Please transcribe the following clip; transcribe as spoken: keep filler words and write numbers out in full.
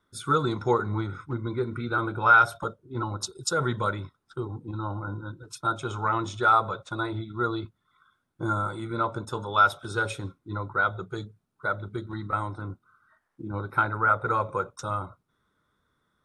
it's really important. We've we've been getting beat on the glass, but you know, it's it's everybody too. You know, and, and it's not just Round's job. But tonight he really, uh, even up until the last possession, you know, grabbed the big grabbed the big rebound and you know to kind of wrap it up. But uh,